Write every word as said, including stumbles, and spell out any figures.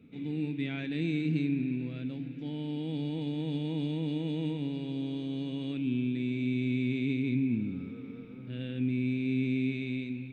المغضوب عليهم ولا الضالين. آمين.